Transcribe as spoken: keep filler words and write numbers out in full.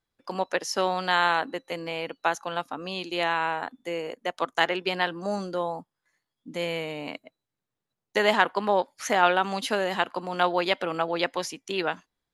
como persona, de tener paz con la familia, de, de aportar el bien al mundo, de, de dejar como, se habla mucho de dejar como una huella, pero una huella positiva.